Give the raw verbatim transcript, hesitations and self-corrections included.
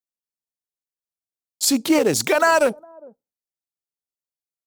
Si quieres ganar,